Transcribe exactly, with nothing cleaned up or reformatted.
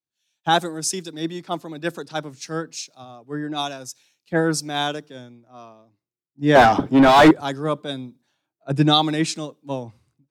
haven't received it, maybe you come from a different type of church uh, where you're not as charismatic. And, uh, yeah, you know, I, I grew up in a denominational, well,